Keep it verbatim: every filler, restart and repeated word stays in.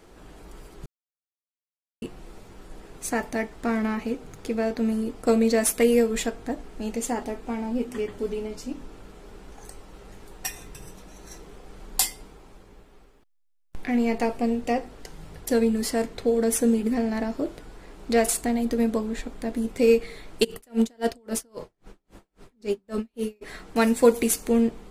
सात आठ पानं आहेत किंवा तुम्ही कमी जास्तही घेऊ शकता. मी इथे सात आठ पानं घेतली आहेत पुदिन्याची. आणि आता आपण त्यात चवीनुसार थोडंसं मीठ घालणार आहोत. जास्त नाही, तुम्ही बघू शकता मी इथे एक चमच्याला थोडंसं म्हणजे एकदम हे वन फोर्थ टीस्पून